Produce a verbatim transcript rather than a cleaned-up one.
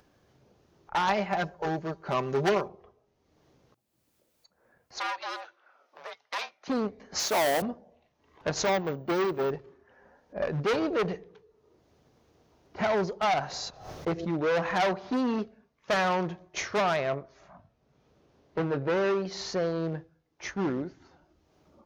I have overcome the world. So in the eighteenth Psalm, a Psalm of David, uh, David tells us, if you will, how he found triumph in the very same truth